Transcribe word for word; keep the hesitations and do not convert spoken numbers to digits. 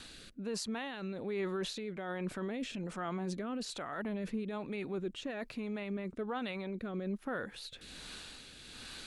This man that we have received our information from has got to start, and if he don't meet with a check, he may make the running and come in first.